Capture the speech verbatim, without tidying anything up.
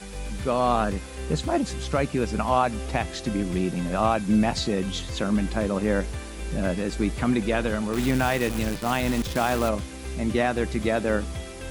God. This might strike you as an odd text to be reading, an odd message, sermon title here, uh, as we come together and we're united, you know, Zion and Shiloh, and gather together